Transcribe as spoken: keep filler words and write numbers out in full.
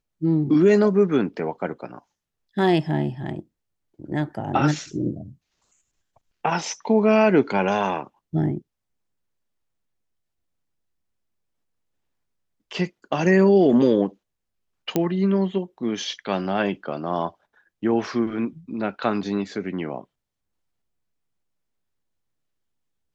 うん。上の部分ってわかるかな？はいはいはい。なんか、なんてあす、言うんだろあそこがあるから、う。はい。け、あれをもう取り除くしかないかな。洋風な感じにするには。